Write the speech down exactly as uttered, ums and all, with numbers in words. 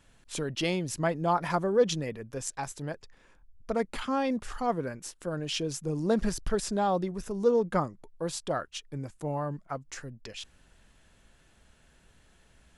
Sir James might not have originated this estimate, but a kind providence furnishes the limpest personality with a little gunk or starch in the form of tradition.